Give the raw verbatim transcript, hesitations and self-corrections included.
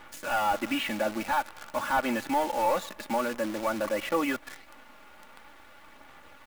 uh, division that we have of having small O's, smaller than the one that I show you,